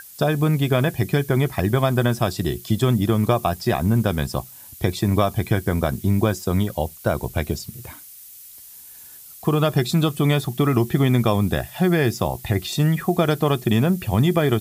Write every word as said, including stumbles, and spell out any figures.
짧은 기간에 백혈병이 발병한다는 사실이 기존 이론과 맞지 않는다면서 백신과 백혈병 간 인과성이 없다고 밝혔습니다. 코로나 백신 접종의 속도를 높이고 있는 가운데 해외에서 백신 효과를 떨어뜨리는 변이 바이러스